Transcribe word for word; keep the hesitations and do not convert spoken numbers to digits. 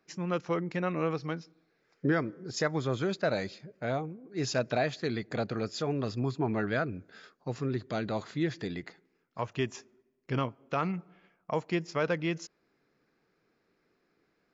hundert Folgen kennen, oder was meinst du? Ja, Servus aus Österreich. Ja, ist ja dreistellig. Gratulation, das muss man mal werden. Hoffentlich bald auch vierstellig. Auf geht's. Genau. Dann, auf geht's, weiter geht's.